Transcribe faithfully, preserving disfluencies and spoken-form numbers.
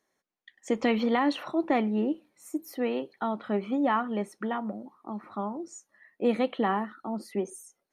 C'est un village frontalier situé entre Villars-lès-Blamont en France et Réclère en Suisse.